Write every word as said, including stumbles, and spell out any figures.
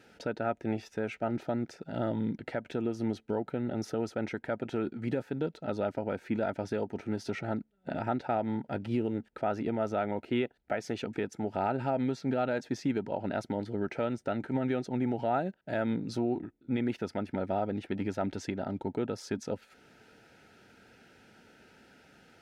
Seite habe, den ich sehr spannend fand, ähm, Capitalism is broken and so is venture capital wiederfindet. Also einfach, weil viele einfach sehr opportunistische Hand, äh, Handhaben, agieren, quasi immer sagen, okay, weiß nicht, ob wir jetzt Moral haben müssen, gerade als V C, wir brauchen erstmal unsere Returns, dann kümmern wir uns um die Moral. Ähm, so nehme ich das manchmal wahr, wenn ich mir die gesamte Szene angucke, dass jetzt auf